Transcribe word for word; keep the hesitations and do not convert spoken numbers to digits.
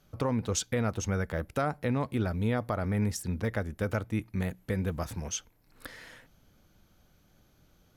Ατρόμητος ένατος με δεκαεπτά, ενώ η Λαμία παραμένει στην δέκατη τέταρτη με πέντε βαθμούς.